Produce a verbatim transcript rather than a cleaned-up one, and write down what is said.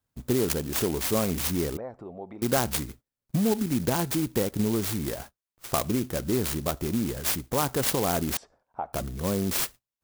Empresa de soluções de eletromobilidade, mobilidade e tecnologia. Fabrica desde baterias e placas solares a caminhões,